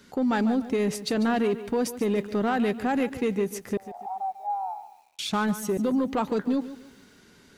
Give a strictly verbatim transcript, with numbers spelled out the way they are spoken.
cu mai multe scenarii post-electorale, care credeți că șanse? Domnul Plahotniuc?